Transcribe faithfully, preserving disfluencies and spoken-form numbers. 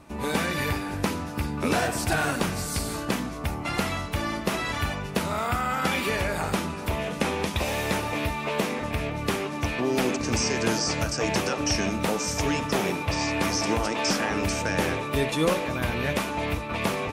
Hey, let's dance. Oh yeah. Board considers that a deduction of three points is right and fair. Dia joke and